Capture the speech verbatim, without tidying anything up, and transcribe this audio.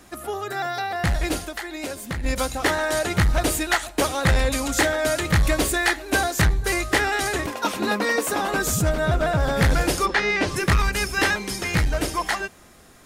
انت فين يا زميلي بتعارك هالسلاح تعالالي وشارك كان سيبنا عشان بيكارك احلى ميس على الشنبات مالكوا بيتبعوني بأمي ده الجحود